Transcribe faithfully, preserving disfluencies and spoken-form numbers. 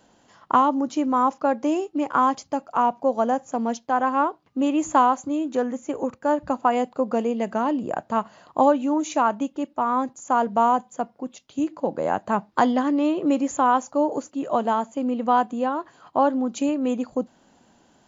आप मुझे माफ़ कर दें, मैं आज तक आपको गलत समझता रहा। मेरी सास ने जल्द से उठकर कफ़ायत को गले लगा लिया था और यूं शादी के पाँच साल बाद सब कुछ ठीक हो गया था। अल्लाह ने मेरी सास को उसकी औलाद से मिलवा दिया और मुझे मेरी खुद